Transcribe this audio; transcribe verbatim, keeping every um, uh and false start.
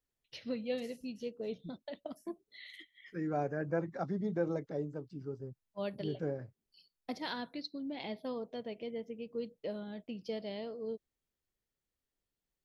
कि भैया मेरे पीछे कोई ना आ रहा हो। सही बात है, डर अभी भी डर लगता है इन सब चीजों से। बहुत डर ये तो लगता। है। अच्छा, आपके स्कूल में ऐसा होता था क्या, जैसे कि कोई टीचर है,